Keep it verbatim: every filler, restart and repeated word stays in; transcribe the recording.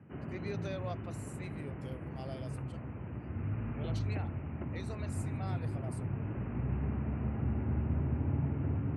אקטיבי יותר או הפסיבי יותר, ומה עליי לעשות שם? ולשנייה, איזו משימה עליך לעשות?